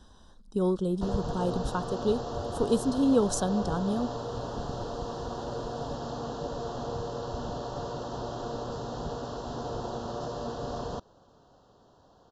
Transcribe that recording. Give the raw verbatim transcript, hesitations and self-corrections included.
The old lady replied emphatically, "For isn't he your son Daniel?"